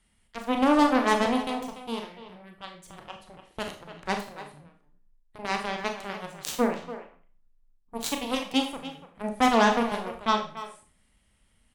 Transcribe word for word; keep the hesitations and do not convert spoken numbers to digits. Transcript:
As we no longer have anything to fear in regard to actual physical aggressivism, and as our victory is assured, we should behave decently and settle everything with calmness.